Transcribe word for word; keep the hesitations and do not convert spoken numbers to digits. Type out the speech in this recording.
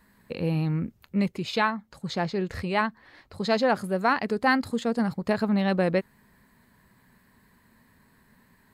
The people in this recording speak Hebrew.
נטישה, תחושה של דחייה, תחושה של אכזבה. את אותן תחושות אנחנו תכף נראה בהיבט